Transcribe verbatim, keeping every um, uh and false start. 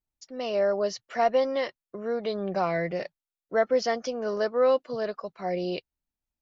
The last mayor was Preben Rudiengaard, representing the Liberal political party.